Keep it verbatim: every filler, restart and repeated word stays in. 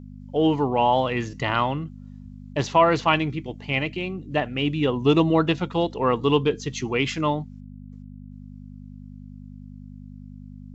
overall is down. As far as finding people panicking, that may be a little more difficult or a little bit situational.